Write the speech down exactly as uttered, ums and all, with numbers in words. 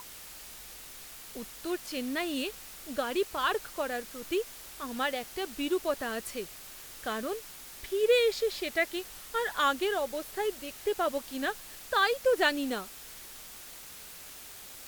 উত্তর চেন্নাইয়ে গাড়ি পার্ক করার প্রতি আমার একটা বিরূপতা আছে, কারণ ফিরে এসে সেটাকে আর আগের অবস্থায় দেখতে পাবো কিনা তাই তো জানি না।